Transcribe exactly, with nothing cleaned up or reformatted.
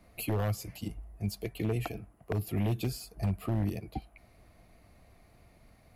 curiosity and speculation, both religious and prurient.